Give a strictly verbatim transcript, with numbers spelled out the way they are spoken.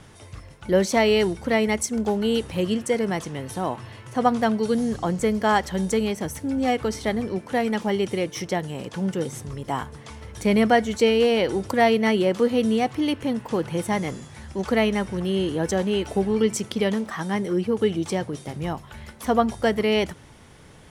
러시아의 우크라이나 침공이 백일째를 맞으면서 서방 당국은 언젠가 전쟁에서 승리할 것이라는 우크라이나 관리들의 주장에 동조했습니다. 제네바 주재의 우크라이나 예브헤니아 필리펜코 대사는 우크라이나군이 여전히 고국을 지키려는 강한 의욕을 유지하고 있다며 서방 국가들의